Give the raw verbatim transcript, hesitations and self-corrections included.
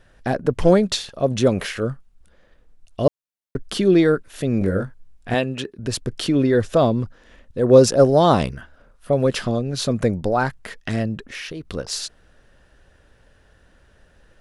At the point of juncture, of the peculiar finger and this peculiar thumb, there was a line from which hung something black and shapeless.